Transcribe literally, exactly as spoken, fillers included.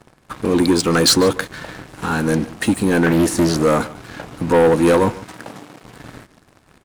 really gives it a nice look. Uh, and then peeking underneath is the, the ball of yellow.